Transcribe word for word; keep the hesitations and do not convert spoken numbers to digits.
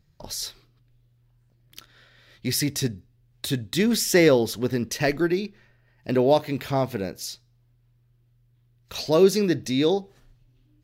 else. You see, to, to do sales with integrity and to walk in confidence, closing the deal